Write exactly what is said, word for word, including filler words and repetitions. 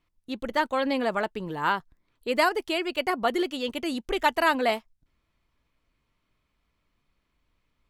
இப்படித்தான் குழந்தைங்கள வளப்பீங்களா? ஏதாவது கேள்வி கேட்டா பதிலுக்கு என்கிட்ட இப்படி கத்தறாங்களே.